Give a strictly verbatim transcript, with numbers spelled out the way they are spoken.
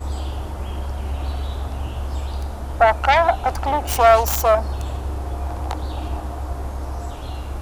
Пока отключайся.